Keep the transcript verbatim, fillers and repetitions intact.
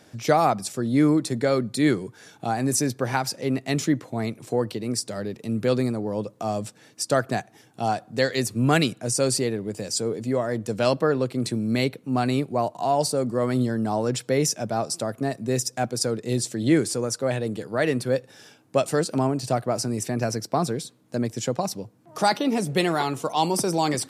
jobs for you to go do. Uh, and this is perhaps an entry point for getting started in building in the world of StarkNet. Uh, there is money associated with this. So if you are a developer looking to make money while also growing your knowledge base about StarkNet, this episode is for you. So let's go ahead and get right into it. But first, a moment to talk about some of these fantastic sponsors that make the show possible. Kraken has been around for almost as long as